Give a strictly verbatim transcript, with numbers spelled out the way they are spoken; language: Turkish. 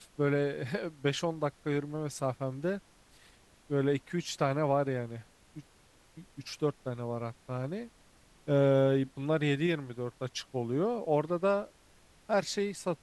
Böyle beş on dakika yürüme mesafemde böyle iki üç tane var yani. üç dört tane var hatta hani. Ee, bunlar yedi yirmi dört açık oluyor. Orada da her şey satılıyor.